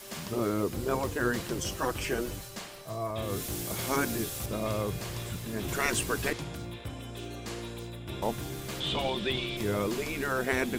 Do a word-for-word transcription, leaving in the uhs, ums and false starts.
the military construction, uh, H U D uh, and transportation. So the uh, leader had to